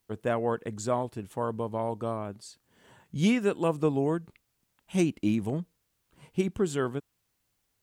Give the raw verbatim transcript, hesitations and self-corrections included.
but thou art exalted far above all gods. Ye that love the Lord hate evil. He preserveth